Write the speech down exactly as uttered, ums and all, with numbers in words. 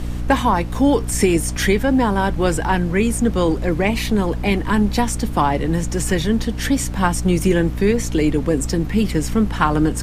The High Court says Trevor Mallard was unreasonable, irrational and unjustified in his decision to trespass New Zealand First leader Winston Peters from Parliament's